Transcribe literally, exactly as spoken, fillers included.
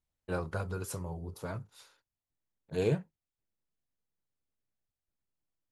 لو الدهب ده لسه موجود، فاهم؟ ايه؟